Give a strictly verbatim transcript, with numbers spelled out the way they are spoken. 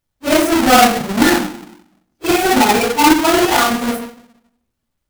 त्यसो गर्नुहुन्न, त्यसो भए कम पनि आउँछ।